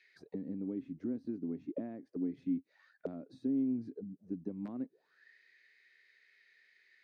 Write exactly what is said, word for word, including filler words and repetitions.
in, in the way she dresses, the way she acts, the way she uh, sings, the demonic